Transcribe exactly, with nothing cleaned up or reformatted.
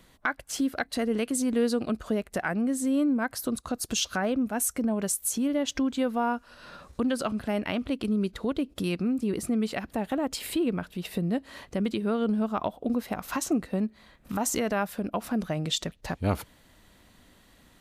aktiv aktuelle Legacy-Lösungen und Projekte angesehen. Magst du uns kurz beschreiben, was genau das Ziel der Studie war und uns auch einen kleinen Einblick in die Methodik geben? Die ist nämlich, ihr habt da relativ viel gemacht, wie ich finde, damit die Hörerinnen und Hörer auch ungefähr erfassen können, was ihr da für einen Aufwand reingesteckt habt. Ja.